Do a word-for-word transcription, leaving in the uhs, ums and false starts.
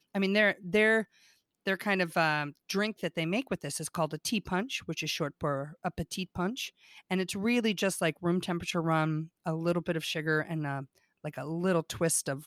I mean, their their their kind of um, drink that they make with this is called a tea punch, which is short for a petite punch, and it's really just like room temperature rum, a little bit of sugar, and uh, like a little twist of